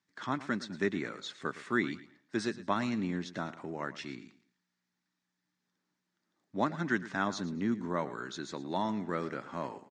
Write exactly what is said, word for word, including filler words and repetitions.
Conference videos for free, visit bioneers dot org. one hundred thousand new growers is a long row to hoe.